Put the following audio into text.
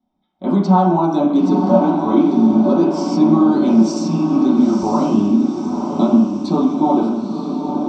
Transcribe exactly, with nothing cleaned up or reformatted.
Every time one of them gets a better grade, you let it simmer and seethe in your brain until you go into